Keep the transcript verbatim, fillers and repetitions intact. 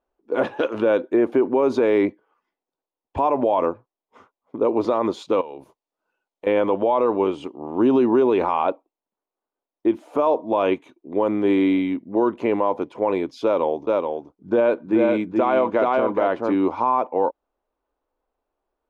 that if it was a pot of water that was on the stove and the water was really, really hot, it felt like when the word came out that twenty had settled, settled that the, that the dial got dial turned got back turned to hot or